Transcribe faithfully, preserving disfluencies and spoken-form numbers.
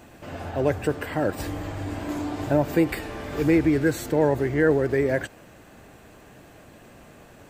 electric cart. I don't think, it may be this store over here where they actually